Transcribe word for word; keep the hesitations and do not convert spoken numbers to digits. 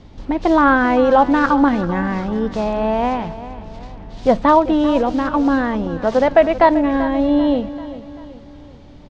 ไม่เป็นไรรอบหน้าเอาใหม่ไงแกอย่าเศร้าดีรอบหน้าเอาใหม่เราจะได้ไปด้วยกันไง